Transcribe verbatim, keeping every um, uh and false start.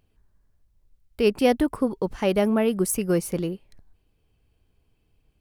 তেতিয়াতো খুব ওফাইডাং মাৰি গুচি গৈছিলি